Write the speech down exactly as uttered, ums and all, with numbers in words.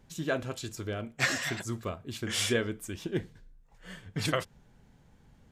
richtig an touchy zu werden. Ich find's super. Ich find's sehr witzig. Ich